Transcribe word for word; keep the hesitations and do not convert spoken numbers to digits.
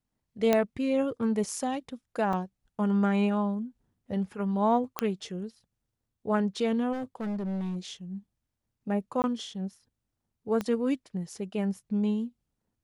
They appear in the sight of God on my own and from all creatures, one general condemnation. My conscience was a witness against me,